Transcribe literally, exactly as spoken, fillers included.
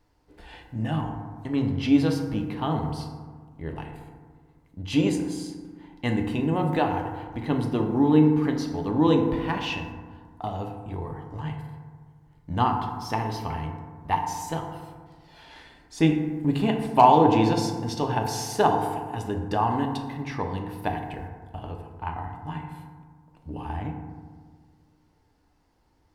No, it means Jesus becomes your life. Jesus and the kingdom of God becomes the ruling principle, the ruling passion of your life, not satisfying that self. See, we can't follow Jesus and still have self as the dominant controlling factor of our life. Why?